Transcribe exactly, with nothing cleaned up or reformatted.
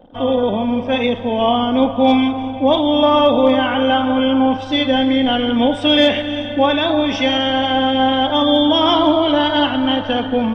فإخوانكم والله يعلم المفسد من المصلح ولو شاء الله لأعنتكم